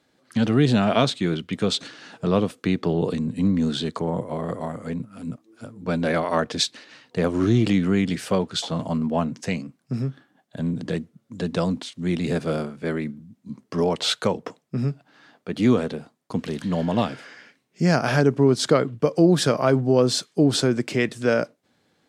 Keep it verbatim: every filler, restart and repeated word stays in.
Yeah, the reason I ask you is because a lot of people in, in music or or, or in, in, uh, when they are artists, they are really really focused on, on one thing, mm-hmm. and they they don't really have a very broad scope. Mm-hmm. But you had a complete normal life. Yeah, I had a broad scope, but also I was also the kid that